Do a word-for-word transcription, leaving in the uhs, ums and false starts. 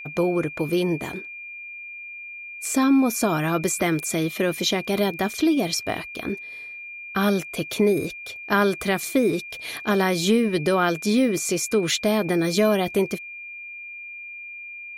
bor på vinden. Sam och Sara har bestämt sig för att försöka rädda fler spöken. All teknik, all trafik, alla ljud och allt ljus i storstäderna gör att det inte